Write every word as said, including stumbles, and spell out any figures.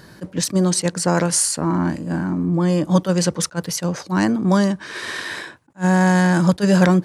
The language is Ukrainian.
Плюс-мінус, як зараз ми готові запускатися офлайн, ми готові гарантувати